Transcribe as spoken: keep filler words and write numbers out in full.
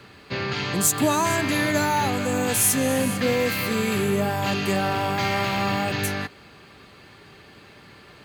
and squandered all the sympathy I got.